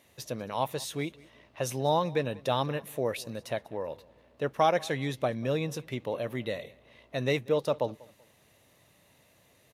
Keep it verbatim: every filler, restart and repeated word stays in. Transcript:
system and Office Suite has long been a dominant force in the tech world. Their products are used by millions of people every day, and they've built up a